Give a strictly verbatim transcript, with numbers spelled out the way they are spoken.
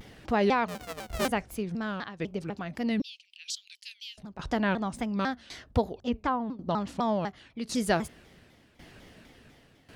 employeurs plus activement avec le développement économique, la chambre de commerce, nos partenaires d'enseignement pour étendre, dans le fond, l'utilisation